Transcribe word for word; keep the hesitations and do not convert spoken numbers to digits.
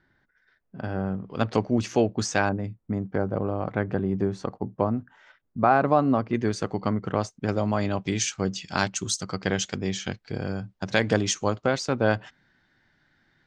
Ö, nem tudok úgy fókuszálni, mint például a reggeli időszakokban. Bár vannak időszakok, amikor azt, például a mai nap is, hogy átcsúsztak a kereskedések, hát reggel is volt persze, de